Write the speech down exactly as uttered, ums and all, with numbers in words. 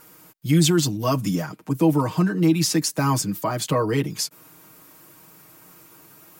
Users love the app with over one hundred eighty-six thousand five-star ratings.